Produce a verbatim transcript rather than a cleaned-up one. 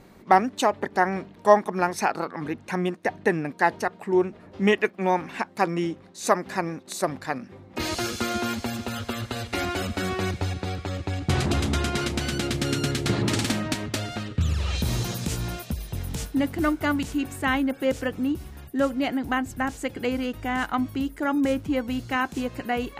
បានចោទប្រកាន់កងកម្លាំងសហរដ្ឋអាមេរិកថាមានតេតិននឹងការចាប់ខ្លួនមេដឹកនាំហាក់កានីសំខាន់សំខាន់នៅក្នុងកម្មវិធីផ្សាយនៅពេលព្រឹកនេះលោកអ្នកនឹងបានស្ដាប់សេចក្តីរាយការណ៍អំពីក្រុមមេធាវីការពារក្តី